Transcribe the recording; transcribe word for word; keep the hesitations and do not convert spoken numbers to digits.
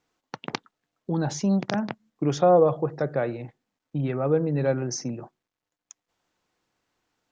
Una cinta cruzaba bajo esta calle y llevaba el mineral al silo.